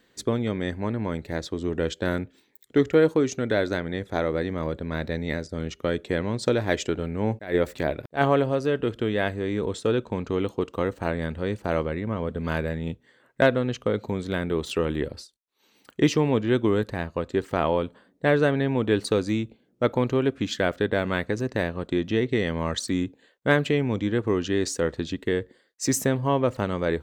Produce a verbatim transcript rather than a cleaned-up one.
میزبان یا مهمان ماینکست حضور داشتن، دکترای خودشون رو در زمینه فراوری مواد معدنی از دانشگاه کرمان سال هشتاد و نه دریافت کردند. در حال حاضر دکتر یحیایی استاد کنترل خودکار فرآیندهای فراوری مواد معدنی در دانشگاه کوینزلند استرالیا است. ایشون مدیر گروه تحقیقاتی فعال در زمینه مدل سازی و کنترل پیشرفته در مرکز تحقیقاتی جی کی ام آر سی و همچنین مدیر پروژه استراتژیک سیستم ها و فناوری